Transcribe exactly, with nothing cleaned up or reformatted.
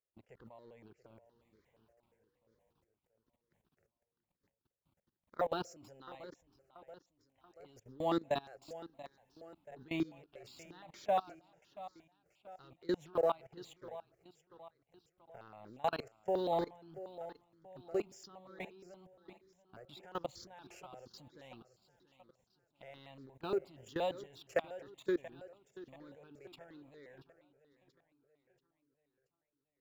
You kick a ball later, so. Our lesson tonight is one that will be a snapshot of Israelite history. Uh, not a full-on, complete summary even, uh, just kind of a snapshot of some things. And we'll go to Judges chapter two. You want to go ahead and be turning there.